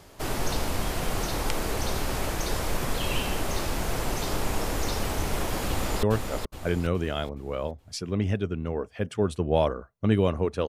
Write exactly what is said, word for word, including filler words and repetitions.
North. I didn't know the island well. I said, let me head to the north, head towards the water. Let me go on Hotel